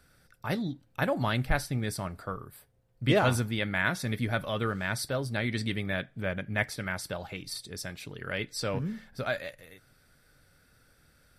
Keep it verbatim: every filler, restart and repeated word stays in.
I, I don't mind casting this on curve because yeah. of the amass. And if you have other amass spells, now you're just giving that, that next amass spell haste, essentially, right? So, mm-hmm. so I,